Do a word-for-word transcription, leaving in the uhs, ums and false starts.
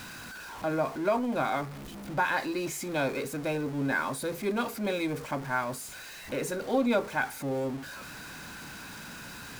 a lot longer, but at least you know it's available now. So if you're not familiar with Clubhouse, it's an audio platform